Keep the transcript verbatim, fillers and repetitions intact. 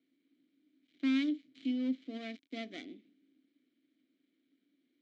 five two four seven.